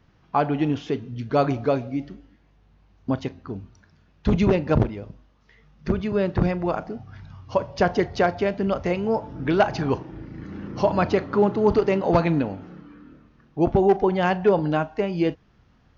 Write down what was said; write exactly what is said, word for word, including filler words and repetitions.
Ada jenis garis-garis gitu. Macam kum. Tujuan apa dia? Tujuan Tuhan buat tu, hak caca-caca tu nak tengok gelap cerah. Hak macam kum tu untuk tengok warna. Rupa-rupanya ada menatang ia